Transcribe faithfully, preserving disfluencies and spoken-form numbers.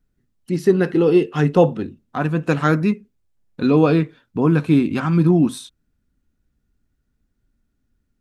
في سنك اللي هو ايه هيطبل، عارف انت الحاجات دي، اللي هو ايه بقول لك ايه يا عم دوس.